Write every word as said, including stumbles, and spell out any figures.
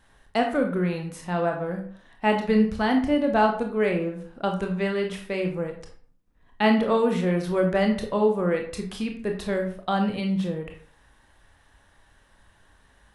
Evergreens, however, had been planted about the grave of the village favorite, and osiers were bent over it to keep the turf uninjured.